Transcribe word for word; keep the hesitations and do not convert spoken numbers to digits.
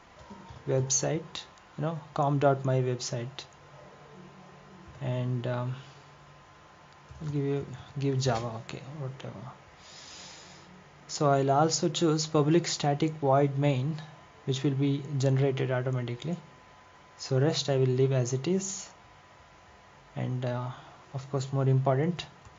website, you know, com dot my website, and um, give you give Java, okay, whatever. So I'll also choose public static void main, which will be generated automatically. So rest I will leave as it is, and uh, of course more important,